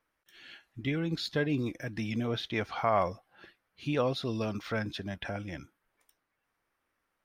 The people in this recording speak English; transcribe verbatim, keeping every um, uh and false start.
During studying at the University of Halle, he also learned French and Italian.